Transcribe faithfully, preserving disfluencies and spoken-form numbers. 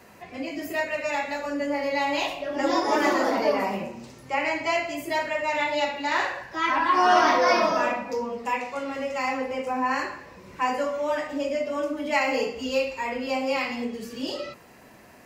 म्हणजे दुसरा प्रकार आपला कोणता झालेला आहे, लघुकोणाचा झालेला आहे. त्यानंतर तिसरा प्रकार आहे आपला काटकोन. काटकोन मध्ये काय होते पहा, हा जो कोण, हे जे दोन भुजा आहेत ती एक आडवी आहे आणि दुसरी